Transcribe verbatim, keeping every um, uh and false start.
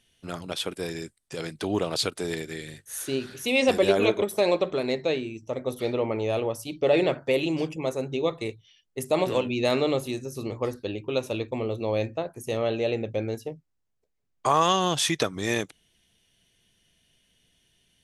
una, una suerte de, de aventura, una suerte de, de, Sí, sí vi esa de- de película, algo. creo que está en otro planeta y está reconstruyendo la humanidad, algo así, pero hay una peli mucho más antigua que estamos Mm. olvidándonos y es de sus mejores películas, salió como en los noventa que se llama El Día de la Independencia. Ah, sí, también.